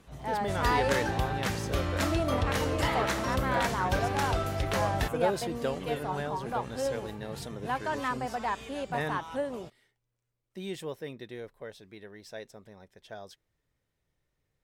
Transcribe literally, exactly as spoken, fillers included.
This may not be a very long episode, but for those who don't live in Wales or don't necessarily know some of the traditions, and the usual thing to do, of course, would be to recite something like the Child's